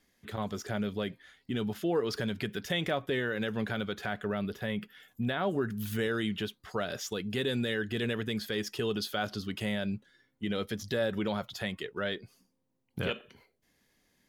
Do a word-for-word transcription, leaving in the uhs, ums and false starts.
comp is kind of like, you know, before it was kind of get the tank out there and everyone kind of attack around the tank. Now we're very just press, like get in there, get in everything's face, kill it as fast as we can. You know, if it's dead, we don't have to tank it, right? Yep. yep.